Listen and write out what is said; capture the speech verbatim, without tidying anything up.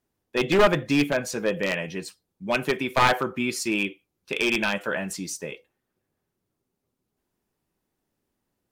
They do have a defensive advantage. It's one fifty-five for B C to eighty-nine for N C State.